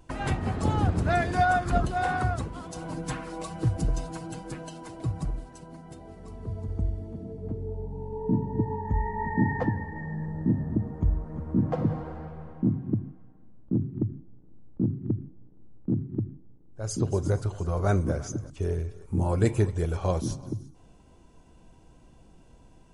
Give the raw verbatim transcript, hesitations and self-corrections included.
دست قدرت خداوند است که مالک دلهاست.